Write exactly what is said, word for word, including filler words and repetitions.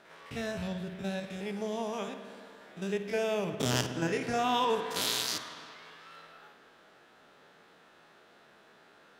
Can't hold it back anymore. Let it go, let it go.